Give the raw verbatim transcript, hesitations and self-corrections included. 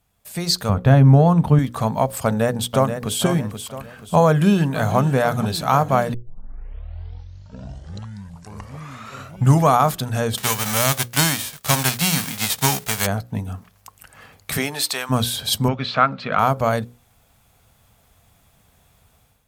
Fiskere, der i morgengryet kom op fra nattens dont på søen, og af lyden af håndværkernes arbejde. Nu hvor aften havde sluppet mørket løs, kom der liv i de små beværtninger. Kvindestemmers smukke sang til arbejde